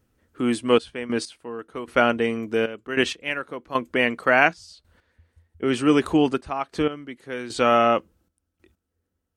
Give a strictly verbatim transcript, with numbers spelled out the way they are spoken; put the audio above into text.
who's most famous for co-founding the British anarcho-punk band Crass. It was really cool to talk to him because uh,